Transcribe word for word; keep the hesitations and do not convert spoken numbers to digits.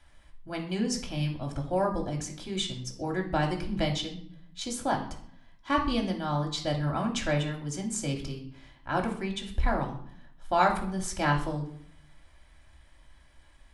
When news came of the horrible executions ordered by the convention, she slept, happy in the knowledge that her own treasure was in safety, out of reach of peril, far from the scaffold,